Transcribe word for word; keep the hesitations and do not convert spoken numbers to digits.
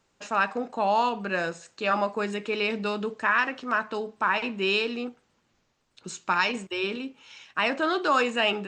falar com cobras, que é uma coisa que ele herdou do cara que matou o pai dele, os pais dele. Aí eu tô no dois ainda,